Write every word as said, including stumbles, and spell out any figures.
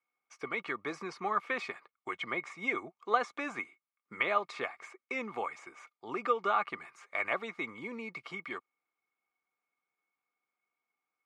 to make your business more efficient, which makes you less busy. Mail checks, invoices, legal documents, and everything you need to keep your